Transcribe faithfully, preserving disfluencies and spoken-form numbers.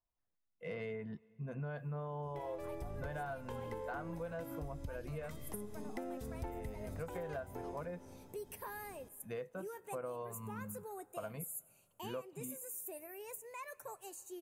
eh, no, no, no, no eran tan buenas como esperaría. Eh, creo que las mejores de estas fueron, para mí, Loki